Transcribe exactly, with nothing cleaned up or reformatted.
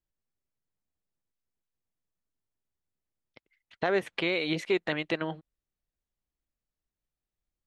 ¿Sabes qué? Y es que también tenemos